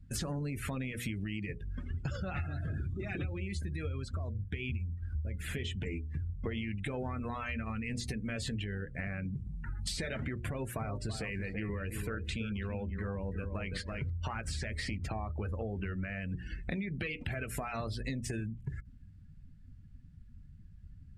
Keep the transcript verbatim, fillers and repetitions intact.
It's only funny if you read it. Yeah, no, we used to do it. It was called baiting, like fish bait, where you'd go online on Instant Messenger and set up your profile to say that you were a thirteen-year-old girl that likes like hot, sexy talk with older men, and you'd bait pedophiles into